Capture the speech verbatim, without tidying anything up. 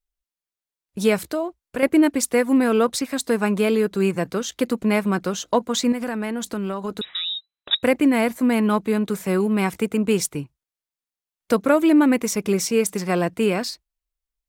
Γι' αυτό, πρέπει να πιστεύουμε ολόψυχα στο Ευαγγέλιο του ύδατος και του Πνεύματος όπως είναι γραμμένο στον Λόγο του. Πρέπει να έρθουμε ενώπιον του Θεού με αυτή την πίστη. Το πρόβλημα με τις εκκλησίες της Γαλατίας